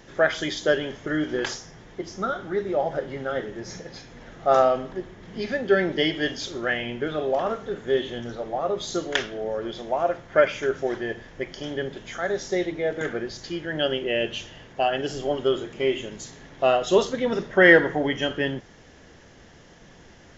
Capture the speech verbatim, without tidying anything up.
freshly studying through this, it's not really all that united, is it? Um, even during David's reign, there's a lot of division, there's a lot of civil war, there's a lot of pressure for the, the kingdom to try to stay together, but it's teetering on the edge, uh, and this is one of those occasions. Uh, so let's begin with a prayer before we jump in.